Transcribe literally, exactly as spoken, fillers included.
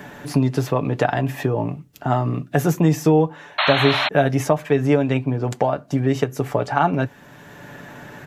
Funktioniert das überhaupt mit der Einführung? Ähm, es ist nicht so, dass ich äh, die Software sehe und denke mir so, boah, die will ich jetzt sofort haben.